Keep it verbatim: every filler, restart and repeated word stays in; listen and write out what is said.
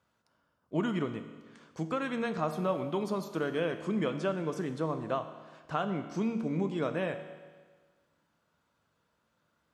오육일오님, 국가를 빛낸 가수나 운동선수들에게 군 면제하는 것을 인정합니다. 단 군 복무기간에